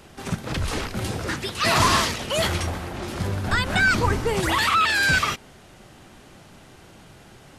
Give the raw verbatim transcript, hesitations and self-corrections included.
I'm not! Poor thing!